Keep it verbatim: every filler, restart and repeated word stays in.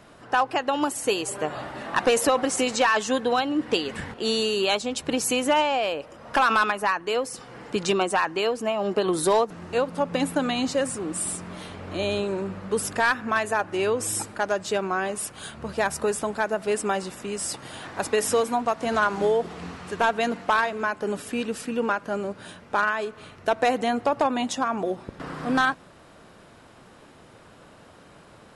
Tal quer dar uma cesta. A pessoa precisa de ajuda o ano inteiro. E a gente precisa é, clamar mais a Deus, pedir mais a Deus, né, um pelos outros. Eu só penso também em Jesus, em buscar mais a Deus, cada dia mais, porque as coisas estão cada vez mais difíceis. As pessoas não estão tendo amor. Você está vendo pai matando filho, filho matando pai. Está perdendo totalmente o amor. O Natal